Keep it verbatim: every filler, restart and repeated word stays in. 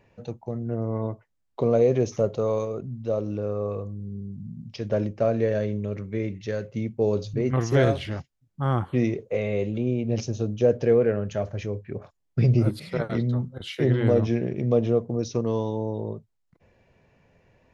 con, eh, con l'aereo è stato dal, ehm, cioè dall'Italia in Norvegia, tipo Svezia, Norvegia. Ah, sì, e lì nel senso già tre ore non ce la facevo più. eh, Quindi certo, im- e ci credo. immagino, immagino come sono